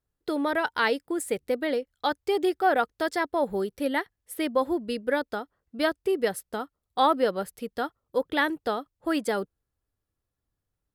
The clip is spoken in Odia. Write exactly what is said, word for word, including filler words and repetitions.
ତୁମର ଆଈକୁ ସେତେବେଳେ ଅତ୍ୟଧିକ ରକ୍ତଚାପ ହୋଇଥିଲା ସେ ବହୁ ବିବ୍ରତ, ବ୍ୟତିବ୍ୟସ୍ତ, ଅବ୍ୟବସ୍ଥିତ ଓ କ୍ଳାନ୍ତ ହୋଇଯାଉ ।